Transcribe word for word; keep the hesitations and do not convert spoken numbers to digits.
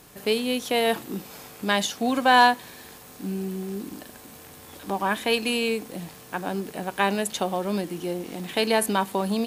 واقعیه که مشهور و واقعا خیلی الان قرن چهارم دیگه، یعنی خیلی از مفاهیمی